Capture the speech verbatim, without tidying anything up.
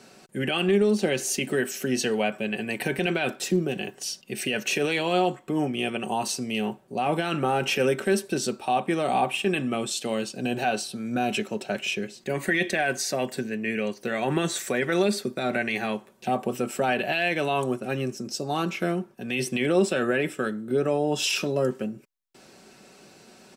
Udon noodles are a secret freezer weapon, and they cook in about two minutes. If you have chili oil, boom, you have an awesome meal. Laogan Ma Chili Crisp is a popular option in most stores, and it has some magical textures. Don't forget to add salt to the noodles. They're almost flavorless without any help. Top with a fried egg along with onions and cilantro, and these noodles are ready for a good old slurping.